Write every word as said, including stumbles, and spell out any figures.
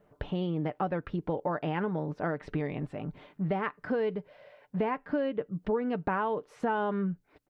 pain that other people or animals are experiencing. That could that could bring about some